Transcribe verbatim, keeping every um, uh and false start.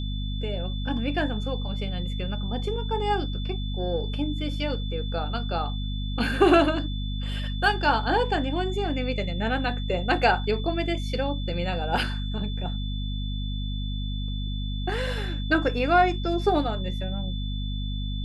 で、あのみかんさんもそうかもしれないんですけど、なんか街中で会うと結構牽制し合うっていうか、なんかなんかあなた日本人よねみたいにはならなくて、なんか横目でしろって見ながらなんかなんか意外とそうなんですよ。なん